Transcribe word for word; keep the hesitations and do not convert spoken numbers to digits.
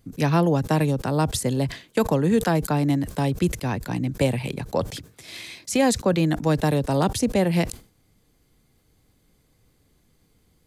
ja halua tarjota lapselle joko lyhytaikainen tai pitkäaikainen perhe ja koti. Sijaiskodin voi tarjota lapsiperhe